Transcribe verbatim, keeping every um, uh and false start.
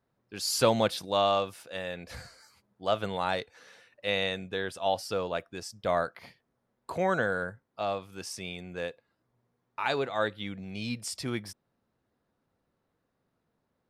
there's so much love and love and light. And there's also like this dark corner of the scene that I would argue needs to exist.